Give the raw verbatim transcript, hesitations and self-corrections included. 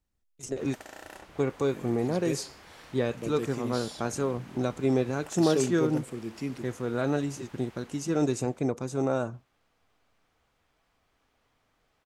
El cuerpo de Colmenares. Ya lo que pasó en la primera exhumación, que fue el análisis principal que hicieron, decían que no pasó nada.